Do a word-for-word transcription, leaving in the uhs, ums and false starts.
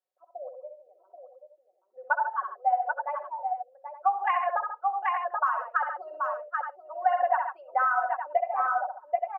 ถ้าโปรดไม่ได้เปลี่ยนโปรดไม่ได้เปลี่ยนหรือมาตรฐานโรงแรมมันได้แค่มันได้โรงแรมมันต้องโรงแรมมันต้องหลายพันคืนหลายพันคืนโรงแรมระดับสี่ดาวระดับได้ดาวได้แค่